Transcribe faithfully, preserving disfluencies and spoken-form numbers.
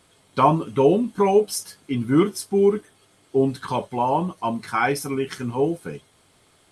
Dann Dompropst in Würzburg und Kaplan am kaiserlichen Hofe.